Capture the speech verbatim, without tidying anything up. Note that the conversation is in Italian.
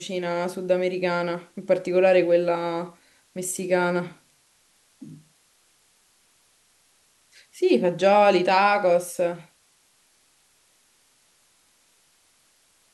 cucina sudamericana, in particolare quella messicana. Sì, fagioli, tacos.